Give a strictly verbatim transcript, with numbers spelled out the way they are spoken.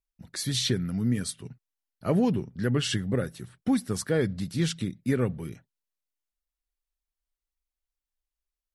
к священному месту. А воду для больших братьев пусть таскают детишки и рабы.